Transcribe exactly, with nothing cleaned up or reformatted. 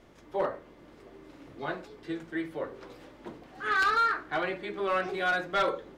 Four. One, two, three, four. Ah. How many people are on Tiana's boat?